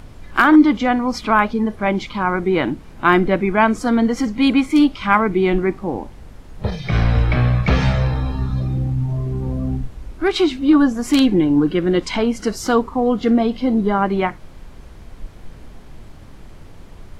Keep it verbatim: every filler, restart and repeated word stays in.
and a general strike in the French Caribbean. I'm Debbie Ransom, and this is B B C Caribbean Report. British viewers this evening were given a taste of so-called Jamaican yardie act